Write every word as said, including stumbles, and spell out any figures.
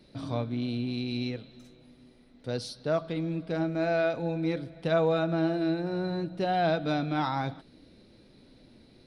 خبير فاستقم كما أمرت ومن تاب معك